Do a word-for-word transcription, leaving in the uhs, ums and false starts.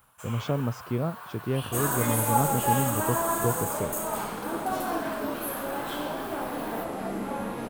למשל מזכירה שתהיה אחראית גם על הזנת נתונים בתוך דוח אקסל.